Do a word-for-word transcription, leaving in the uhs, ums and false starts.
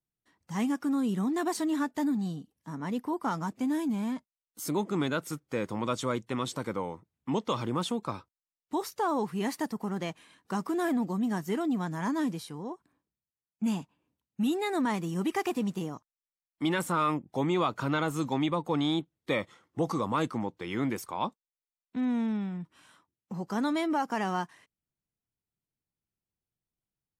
大学のいろんな場所に貼ったのに、あまり効果上がってないね。すごく目立つって友達は言ってましたけど、もっと貼りましょうか。ポスターを増やしたところで、学内のゴミがゼロにはならないでしょ？ねえ、みんなの前で呼びかけてみてよ。皆さん、ゴミは必ずゴミ箱にって僕がマイク持って言うんですか？うーん、他のメンバーからは